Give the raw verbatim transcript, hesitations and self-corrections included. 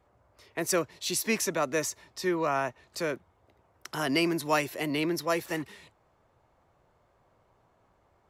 And so she speaks about this to, uh, to uh, Naaman's wife, and Naaman's wife then